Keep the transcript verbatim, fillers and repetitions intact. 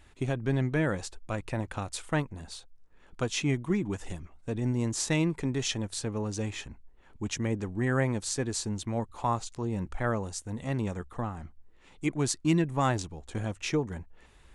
He had been embarrassed by Kennicott's frankness, but she agreed with him that in the insane condition of civilization, which made the rearing of citizens more costly and perilous than any other crime, it was inadvisable to have children